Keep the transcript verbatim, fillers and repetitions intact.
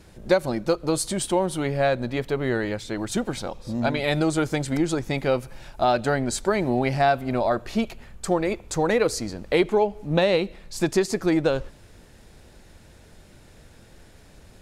Definitely. Th those two storms we had in the D F W area yesterday were supercells. Mm-hmm. I mean, and those are things we usually think of uh, during the spring when we have, you know, our peak tornado, tornado season. April, May, statistically, the